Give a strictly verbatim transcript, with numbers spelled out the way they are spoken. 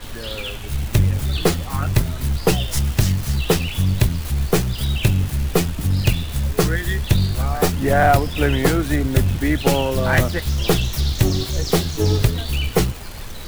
Yeah, we play music, meet people. Uh,